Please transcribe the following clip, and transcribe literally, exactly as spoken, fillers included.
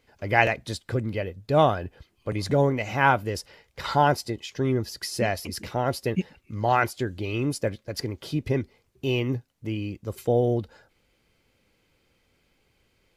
a guy that just couldn't get it done, but he's going to have this constant stream of success, these constant monster games that that's going to keep him in the, the fold.